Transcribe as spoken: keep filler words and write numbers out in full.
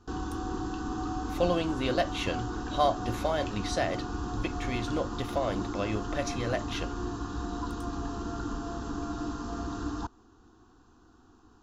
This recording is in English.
Following the election, Hart defiantly said, "Victory is not defined by your petty election."